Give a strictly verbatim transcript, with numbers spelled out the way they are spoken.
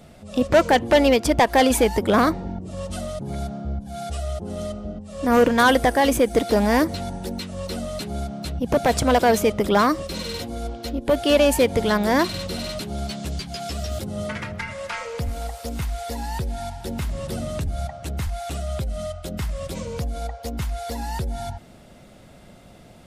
இப்போ கட் பண்ணி வச்ச தக்காளி சேர்த்துக்கலாம். நான் ஒரு நாலு தக்காளி சேர்த்துருக்கேங்க. இப்போ பச்சை மிளகாவை சேர்த்துக்கலாம். இப்போ கீரையை சேர்த்துக்கலாங்க.